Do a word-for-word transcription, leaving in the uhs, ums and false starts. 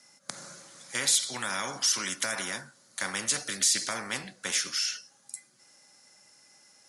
És una au solitària que menja principalment peixos.